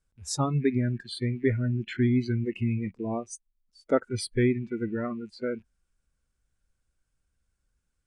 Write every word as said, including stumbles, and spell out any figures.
The sun began to sink behind the trees, and the king at last stuck the spade into the ground and said,